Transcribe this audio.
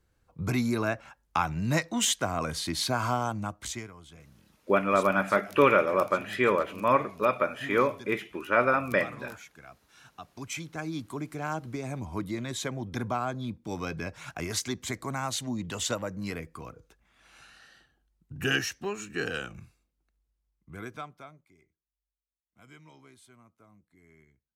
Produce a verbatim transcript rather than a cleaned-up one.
brýle a neustále si sahá na přirození. Quan la benefactora de la pensió es mor, la pensió és posada en venda. A počítají, kolikrát během hodiny se mu drbání povede a jestli překoná svůj dosavadní rekord. Jdeš pozdě. Byly tam tanky. Nevymlouvej se na tanky.